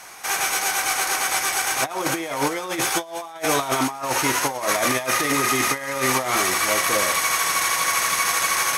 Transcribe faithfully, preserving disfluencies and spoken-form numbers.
That would be a really slow idle on a Model T Ford. I mean, that thing would be barely running right there.